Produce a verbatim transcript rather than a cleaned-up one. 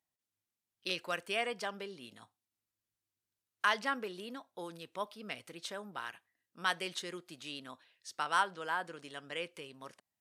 Il quartiere Giambellino. Al Giambellino ogni pochi metri c'è un bar, ma del Ceruttigino, spavaldo ladro di lambrette e immortale,